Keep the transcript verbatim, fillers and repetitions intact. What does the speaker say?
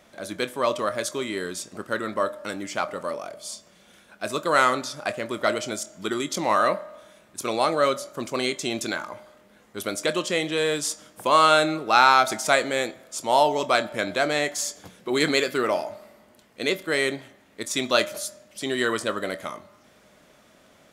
as we bid farewell to our high school years and prepare to embark on a new chapter of our lives. As I look around, I can't believe graduation is literally tomorrow. It's been a long road from twenty eighteen to now. There's been schedule changes, fun, laughs, excitement, small worldwide pandemics, but we have made it through it all. In eighth grade, it seemed like senior year was never going to come.